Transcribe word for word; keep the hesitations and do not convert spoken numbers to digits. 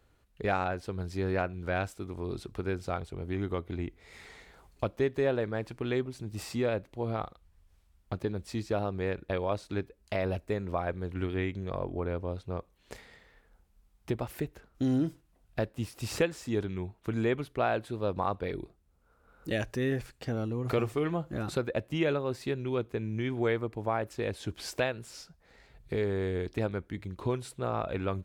Jeg er, som han siger, jeg er den værste, du ved, på den sang, som jeg virkelig godt kan lide. Og det er det, jeg lagde mærke til på labelsene. De siger, at prøv her, og den artist, jeg havde med, er jo også lidt ala den vibe med lyrikken og whatever og sådan noget. Det er bare fedt, mm. at de, de selv siger det nu. For de labels plejer altid at være meget bagud. Ja, det kan jeg love dig. Kan du følge mig? Ja. Så at de allerede siger nu, at den nye wave er på vej til at substans, øh, det her med at bygge en kunstner, long,